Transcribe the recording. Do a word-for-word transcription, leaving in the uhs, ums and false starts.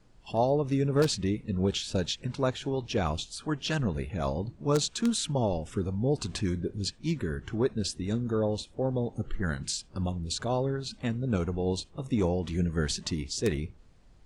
hall of the university in which such intellectual jousts were generally held was too small for the multitude that was eager to witness the young girl's formal appearance among the scholars and the notables of the old university city.